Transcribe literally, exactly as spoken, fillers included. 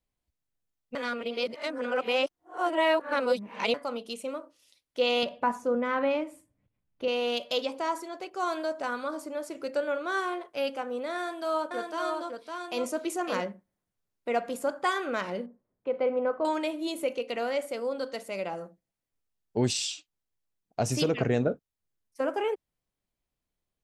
Algo comiquísimo que pasó una vez que ella estaba haciendo taekwondo, estábamos haciendo un circuito normal, eh, caminando, flotando, flotando. En eso pisa mal, pero pisó tan mal que terminó con un esguince que creo de segundo o tercer grado. Uy, ¿así Sí, solo pero corriendo? solo corriendo.